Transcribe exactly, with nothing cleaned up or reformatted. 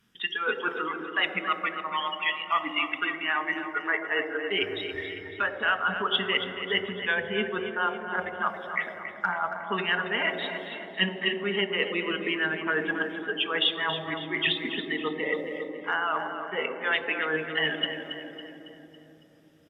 to do it with the same people I've been on my journey, obviously including our resident rate as a effect. But um, unfortunately, that led to go ahead with um, public health uh, pulling out of that. And if we had that, we would have been in a quite a different situation now when we retrospectively look at um, that going bigger and, and